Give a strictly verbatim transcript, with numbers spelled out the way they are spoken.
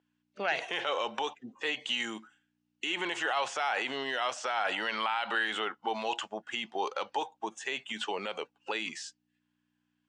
Right. You know, a book can take you, even if you're outside, even when you're outside, you're in libraries with, with multiple people, a book will take you to another place.